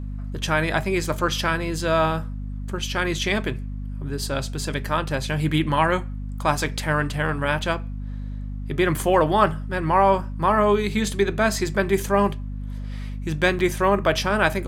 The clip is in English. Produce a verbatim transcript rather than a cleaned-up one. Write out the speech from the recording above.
The Chinese, I think he's the first Chinese, uh, first Chinese champion of this uh, specific contest. You know, he beat Maru, classic Terran Terran matchup. He beat him four to one. Man, Maru, Maru, he used to be the best. He's been dethroned. He's been dethroned by China. I think